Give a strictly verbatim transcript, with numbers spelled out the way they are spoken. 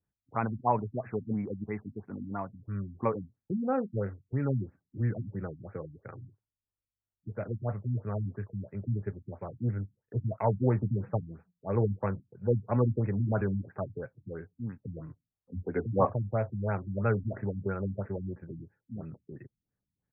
kind of how the structure of any education system is now mm. floating. And you know, no, we know this. We we know myself this family. It's that the type of person I'm just like inquisitive and stuff like even if like, I'll always be doing something. I'll always find I'm always thinking what am I doing next type of it. So mm. um, so the type of person I am, I know exactly what I'm doing, I know exactly what I need to do. And